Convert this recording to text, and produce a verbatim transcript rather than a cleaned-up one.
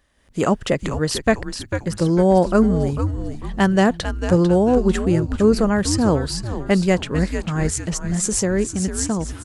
The object of respect is the law only, and that the law which we impose on ourselves and yet recognize as necessary in itself.